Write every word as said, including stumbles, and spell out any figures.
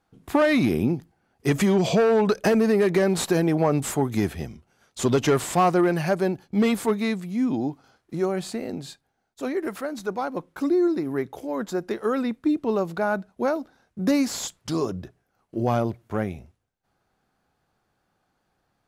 Praying, if you hold anything against anyone, forgive him, so that your Father in heaven may forgive you your sins. So here, dear friends, the Bible clearly records that the early people of God, well, they stood while praying.